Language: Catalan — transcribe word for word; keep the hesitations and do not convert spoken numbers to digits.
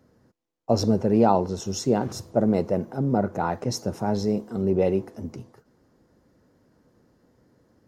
Els materials associats permeten emmarcar aquesta fase en l'ibèric antic.